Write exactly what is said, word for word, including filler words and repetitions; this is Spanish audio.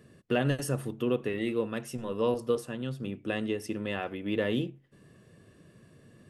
Planes a futuro, te digo, máximo dos, dos años. Mi plan ya es irme a vivir ahí.